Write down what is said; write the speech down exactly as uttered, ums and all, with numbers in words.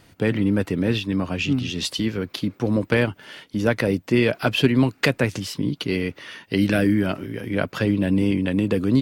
Une hématémèse, une hémorragie mmh. digestive qui, pour mon père, Isaac, a été absolument cataclysmique et, et il a eu, après une année, une année d'agonie.